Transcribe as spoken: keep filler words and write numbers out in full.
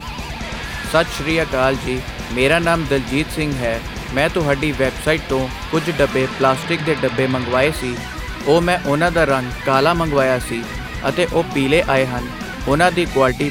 ਸਤਿ ਸ਼੍ਰੀ ਅਕਾਲ ਜੀ, ਮੇਰਾ ਨਾਮ ਦਲਜੀਤ ਸਿੰਘ ਹੈ। ਮੈਂ ਤੁਹਾਡੀ ਵੈੱਬਸਾਈਟ ਤੋਂ ਕੁਝ ਡੱਬੇ ਪਲਾਸਟਿਕ ਦੇ ਡੱਬੇ ਮੰਗਵਾਏ ਸੀ। ਉਹ ਮੈਂ ਉਹਨਾਂ ਦਾ ਰੰਗ ਕਾਲਾ ਮੰਗਵਾਇਆ ਸੀ ਅਤੇ ਉਹ ਪੀਲੇ ਆਏ ਹਨ। ਉਹਨਾਂ ਦੀ ਕੁਆਲਿਟੀ